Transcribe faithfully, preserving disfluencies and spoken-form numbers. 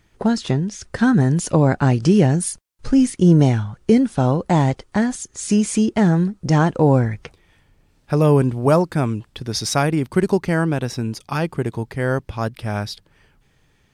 Questions, comments, or ideas, please email info at s c c m dot org. Hello and welcome to the Society of Critical Care Medicine's iCritical Care podcast.